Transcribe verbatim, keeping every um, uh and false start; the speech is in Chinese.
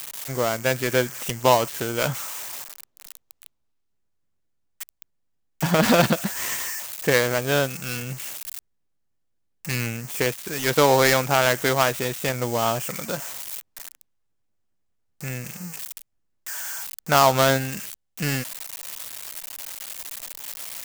馆，但觉得挺不好吃的。对，反正嗯嗯，确实，有时候我会用它来规划一些线路啊什么的。嗯，那我们嗯。